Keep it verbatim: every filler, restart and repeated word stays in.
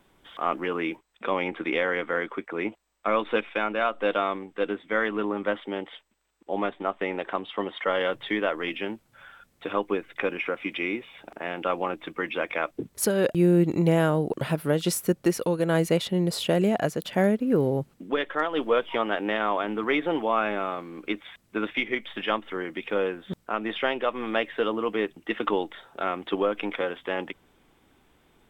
aren't really going into the area very quickly. I also found out that um, that there's very little investment, almost nothing that comes from Australia to that region to help with Kurdish refugees, and I wanted to bridge that gap. So you now have registered this organisation in Australia as a charity, or? We're currently working on that now, and the reason why um, it's there's a few hoops to jump through because um, the Australian government makes it a little bit difficult um, to work in Kurdistan.